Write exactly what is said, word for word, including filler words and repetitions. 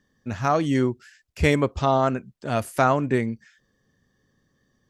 and how you came upon uh, founding